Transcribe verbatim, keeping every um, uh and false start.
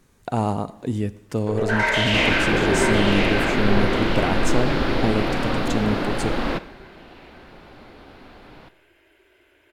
A je to hrozně příjemný pocit, že si někdo všimne tvý práce a je to taky příjemný pocit